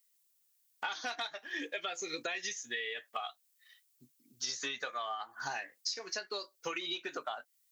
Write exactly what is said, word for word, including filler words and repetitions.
あやっぱそこ大事っすね。やっぱ自炊とかは。はい。しかもちゃんと鶏肉とか